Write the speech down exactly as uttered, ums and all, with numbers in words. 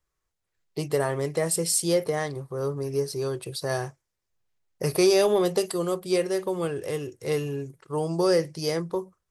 Literalmente hace siete años, fue dos mil dieciocho. O sea, es que llega un momento en que uno pierde como el, el, el rumbo del tiempo